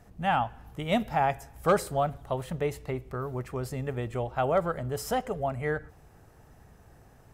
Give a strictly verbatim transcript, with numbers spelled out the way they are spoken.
Now, the impact, first one, published in base paper, which was the individual. However, in this second one here,